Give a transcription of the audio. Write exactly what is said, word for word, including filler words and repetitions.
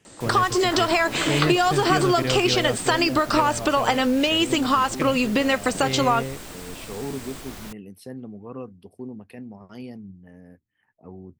Continental Hair. He also has a location at Sunnybrook Hospital, an amazing hospital. You've been there for such a long. الشعور بيخرج من الإنسان لمجرد دخوله مكان معين أو